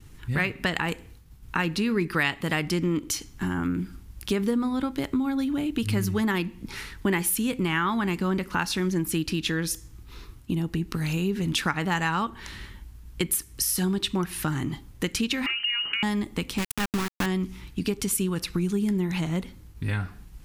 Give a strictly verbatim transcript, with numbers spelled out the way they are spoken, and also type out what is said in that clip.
yeah. right? But I, I do regret that I didn't um, give them a little bit more leeway, because mm. when I, when I see it now, when I go into classrooms and see teachers, you know, be brave and try that out, it's so much more fun. The teacher has fun, the kids have more fun. You get to see what's really in their head. Yeah.